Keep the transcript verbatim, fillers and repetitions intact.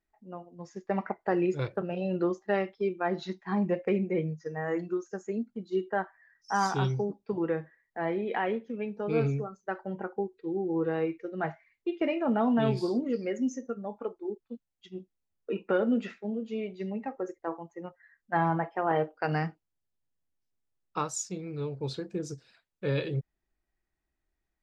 No, no sistema capitalista É, também, a indústria é que vai ditar independente, né? A indústria sempre dita a, a sim. cultura. Aí, aí que vem todo esse Uhum, lance da contracultura e tudo mais. E querendo ou não, né, o isso. grunge mesmo se tornou produto de- e pano de fundo de, de muita coisa que estava acontecendo na, naquela época, né? Ah, sim, não, com certeza. É,